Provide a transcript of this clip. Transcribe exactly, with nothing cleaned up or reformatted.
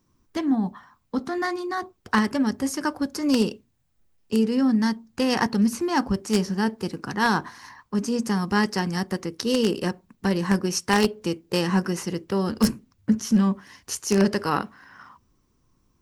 でも、大人になっ、あ、でも私がこっちにいるようになって、あと娘はこっちで育ってるから、おじいちゃんおばあちゃんに会った時、やっぱりハグしたいって言ってハグすると、う、うちの父親とか、